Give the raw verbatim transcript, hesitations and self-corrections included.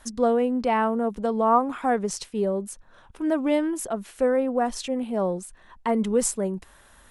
blowing down over the long harvest fields from the rims of furry western hills and whistling